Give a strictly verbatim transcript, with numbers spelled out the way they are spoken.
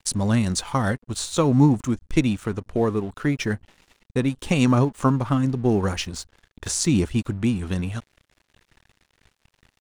Smaland's heart was so moved with pity for the poor little creature that he came out from behind the bulrushes to see if he could be of any help.